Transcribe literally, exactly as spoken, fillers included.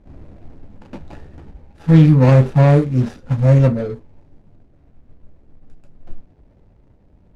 Free Wi-Fi is available.